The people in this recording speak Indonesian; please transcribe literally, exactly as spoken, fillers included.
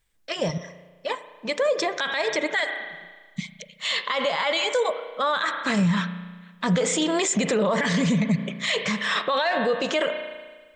Iya, ya gitu aja. Kakaknya cerita adik-adiknya tuh eh, apa ya? Agak sinis gitu loh orangnya. Makanya gue pikir